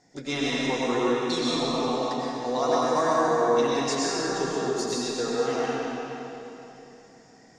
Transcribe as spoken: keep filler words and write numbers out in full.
began incorporating emo, melodic hardcore, and experimental tools into their lineup.